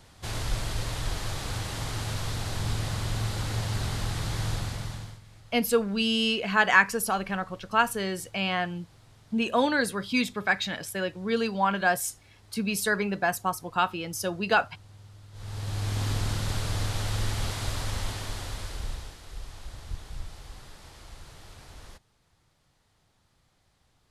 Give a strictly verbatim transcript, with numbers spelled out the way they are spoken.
And so we had access to all the counterculture classes, and the owners were huge perfectionists. They like really wanted us to be serving the best possible coffee. And so we got